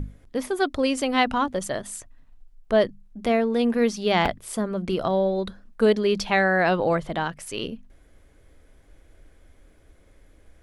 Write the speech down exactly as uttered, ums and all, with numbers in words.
This is a pleasing hypothesis, but there lingers yet some of the old, goodly terror of orthodoxy.